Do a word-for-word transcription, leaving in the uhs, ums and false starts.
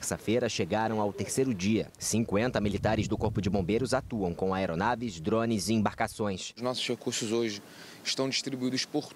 Terça-feira chegaram ao terceiro dia. cinquenta militares do Corpo de Bombeiros atuam com aeronaves, drones e embarcações. Os nossos recursos hoje estão distribuídos por